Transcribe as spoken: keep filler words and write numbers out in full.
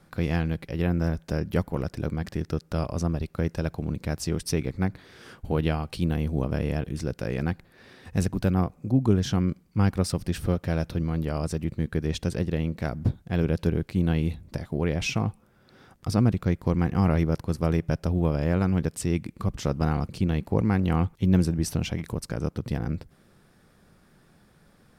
amerikai elnök egy rendelettel gyakorlatilag megtiltotta az amerikai telekommunikációs cégeknek, hogy a kínai Huawei-jel üzleteljenek. Ezek után a Google és a Microsoft is föl kellett, hogy mondja az együttműködést az egyre inkább előretörő kínai tech óriással. Az amerikai kormány arra hivatkozva lépett a Huawei ellen, hogy a cég kapcsolatban áll a kínai kormánnyal, így nemzetbiztonsági kockázatot jelent.